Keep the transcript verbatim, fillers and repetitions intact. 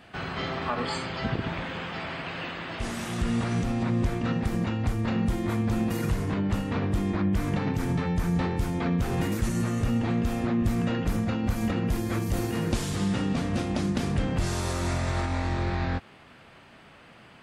harus